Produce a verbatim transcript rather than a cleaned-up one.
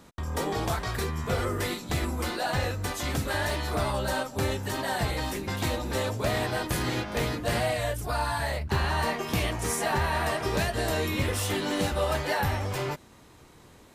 Oh, I could bury you alive, but you might crawl out with a knife and kill me when I'm sleeping. That's why I can't decide whether you should live or die.